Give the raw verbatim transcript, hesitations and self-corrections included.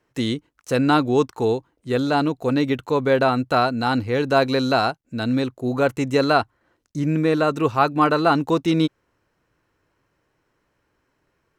ಪ್ರೀತಿ, ಚೆನ್ನಾಗ್ ಓದ್ಕೋ, ಎಲ್ಲನೂ ಕೊನೆಗಿಟ್ಕೊಬೇಡ ಅಂತ ನಾನ್ ಹೇಳ್ದಾಗ್ಲೆಲ್ಲ ನನ್ಮೇಲ್ ಕೂಗಾಡ್ತಿದ್ಯಲ್ಲ, ಇನ್ಮೇಲಾದ್ರೂ ಹಾಗ್ಮಾಡಲ್ಲ ಅನ್ಕೋತೀನಿ.